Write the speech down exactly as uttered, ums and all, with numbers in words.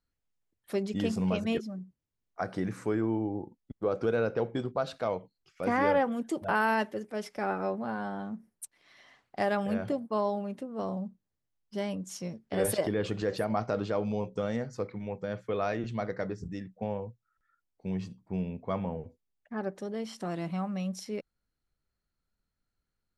Foi de quem Isso, com no quem Mas Aque- mesmo? aquele foi o. O ator era até o Pedro Pascal, que fazia. Cara, muito. na- Ah, Pedro Pascal. Ah, era muito É, bom, muito bom. Gente, eu essa acho que é. ele achou que já tinha matado já o Montanha, só que o Montanha foi lá e esmaga a cabeça dele com, com, os- com, com a mão. Cara, toda a história realmente